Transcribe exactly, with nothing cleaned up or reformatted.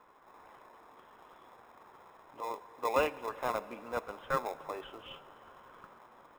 The, the legs were kind of beaten up in several places.